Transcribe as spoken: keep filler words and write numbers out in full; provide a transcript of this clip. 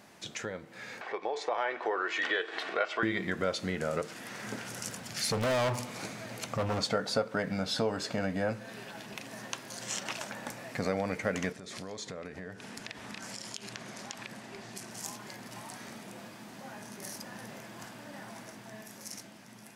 to trim. But most of the hindquarters you get, that's where you get your best meat out of. So now I'm going to start separating the silver skin again, because I want to try to get this roast out of here.